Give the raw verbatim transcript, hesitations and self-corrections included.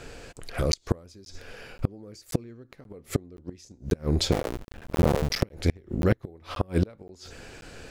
House prices have almost fully recovered from the recent downturn and are on track to hit record high levels